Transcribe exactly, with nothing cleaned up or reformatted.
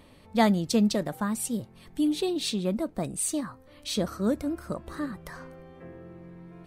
让你真正的发现并认识人的本相是何等可怕的。